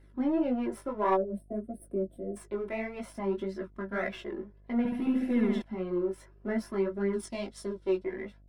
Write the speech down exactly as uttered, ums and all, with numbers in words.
Leaning against the wall with several sketches in various stages of progression, and a few finished paintings, mostly of landscapes and figures.